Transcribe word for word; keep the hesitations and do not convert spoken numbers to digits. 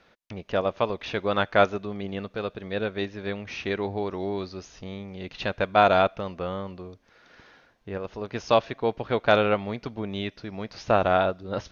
E que ela falou que chegou na casa do menino pela primeira vez e veio um cheiro horroroso, assim, e que tinha até barata andando. E ela falou que só ficou porque o cara era muito bonito e muito sarado nas